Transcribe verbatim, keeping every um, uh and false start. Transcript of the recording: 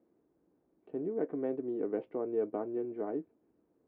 Can YOU recommend Me A Restaurant near Banyan Drive